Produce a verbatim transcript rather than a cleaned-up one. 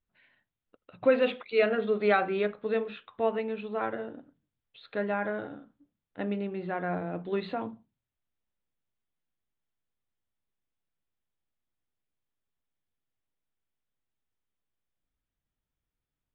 Coisas pequenas do dia a dia que podemos, que podem ajudar a, se calhar, a, a minimizar a, a poluição.